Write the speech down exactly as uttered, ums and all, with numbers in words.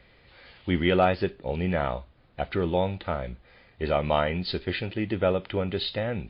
We realize it only now, after a long time. Is our mind sufficiently developed to understand